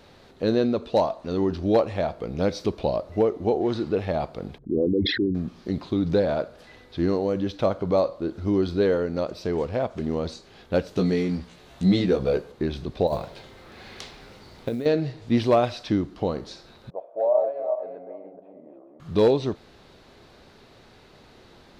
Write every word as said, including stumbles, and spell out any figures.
And then the plot. In other words, what happened? That's the plot. What what was it that happened? You want to make sure you include that. So you don't want to just talk about the, who was there and not say what happened. You want to, that's the main meat of it, is the plot. And then these last two points. The why and the meaning to you. Those are